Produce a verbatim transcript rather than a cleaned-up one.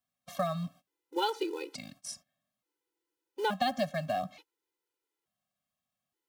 from wealthy white dudes. Not that different, though.